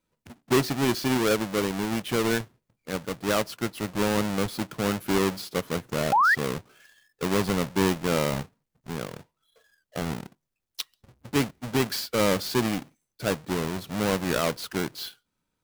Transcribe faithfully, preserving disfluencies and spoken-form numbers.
basically a city where everybody knew each other, yeah, but the outskirts were growing, mostly cornfields, stuff like that, so it wasn't a big, uh, you know, um, big, big uh, city type deal. It was more of your outskirts.